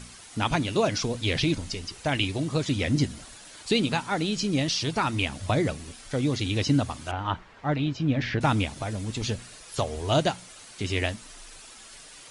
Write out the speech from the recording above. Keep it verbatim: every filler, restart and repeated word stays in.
哪怕你乱说也是一种见解。但理工科是严谨的，所以你看二零一七年十大缅怀人物，这又是一个新的榜单啊。二零一七年十大缅怀人物就是走了的这些人。